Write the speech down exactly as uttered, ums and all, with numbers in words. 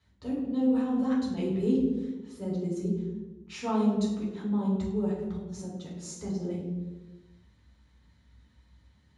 "Don't know how that may be," said Lizzie, trying to bring her mind to work upon the subject steadily.